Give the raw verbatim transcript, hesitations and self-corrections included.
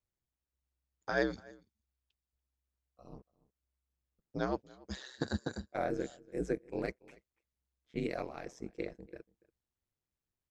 I'm Oh, nope. uh, is it is it Glick? G L I C K. I think that